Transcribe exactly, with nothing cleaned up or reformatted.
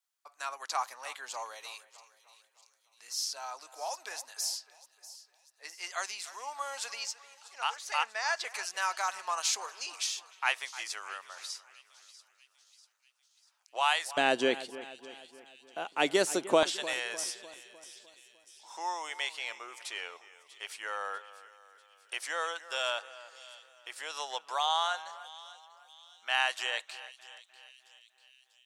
Now that we're talking Lakers already, this uh, Luke Walton business. Is, is, are these rumors? Are these, you know, they're saying uh, Magic has now got him on a short leash. I think these are rumors. Why is Magic? Uh, I guess the question is, who are we making a move to? If you're, if you're the, if you're the LeBron, Magic,